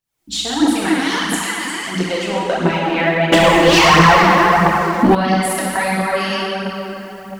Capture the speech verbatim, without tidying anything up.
Showing my past individual, but my marriage was a priority.